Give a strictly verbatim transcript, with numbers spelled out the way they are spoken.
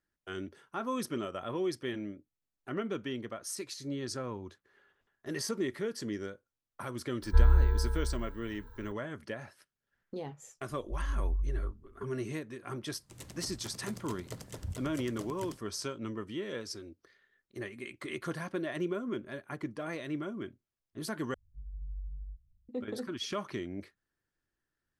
And I've always been like that. I've always been, I remember being about sixteen years old, and it suddenly occurred to me that I was going to die. It was the first time I'd really been aware of death. Yes. I thought, wow, you know, I'm only here. I'm just, this is just temporary. I'm only in the world for a certain number of years. And, you know, it, it could happen at any moment. I could die at any moment. It was like a, but it's kind of shocking